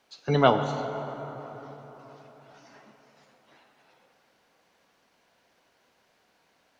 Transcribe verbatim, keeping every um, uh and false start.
Animals.